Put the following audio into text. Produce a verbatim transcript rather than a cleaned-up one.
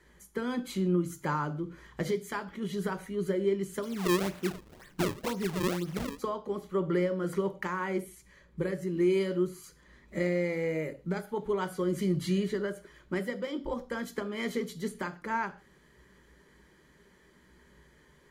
bastante no estado. A gente sabe que os desafios aí, eles são imensos. Nós convivemos não só com os problemas locais, brasileiros, é, das populações indígenas, mas é bem importante também a gente destacar